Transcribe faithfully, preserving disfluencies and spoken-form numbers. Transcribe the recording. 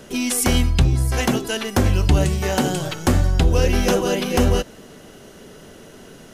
Isim kaino talen milor waria waria waria